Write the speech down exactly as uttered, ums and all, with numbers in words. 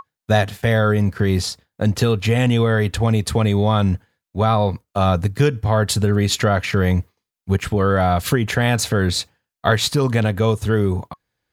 that fare increase until January twenty twenty-one, while uh, the good parts of the restructuring, which were uh, free transfers, are still going to go through.